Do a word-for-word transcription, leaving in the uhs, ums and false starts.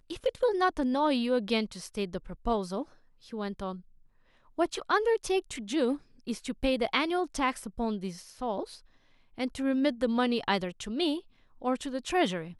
"If it will not annoy you again to state the proposal," he went on, "what you undertake to do is to pay the annual tax upon these souls, and to remit the money either to me or to the treasury."